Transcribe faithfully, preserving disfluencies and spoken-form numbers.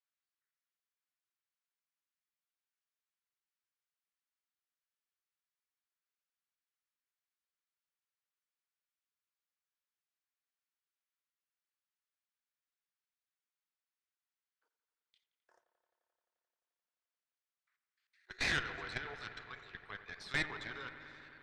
是的，我觉得我很同意你的观点，所以我觉得